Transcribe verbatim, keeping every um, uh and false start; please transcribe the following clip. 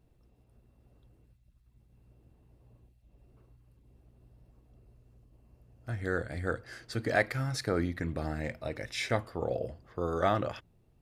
I hear it, I hear it. So at Costco, you can buy like a chuck roll for around a